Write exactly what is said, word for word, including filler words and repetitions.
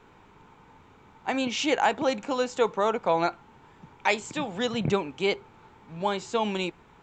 I mean, shit, I played Callisto Protocol, and I still really don't get why so many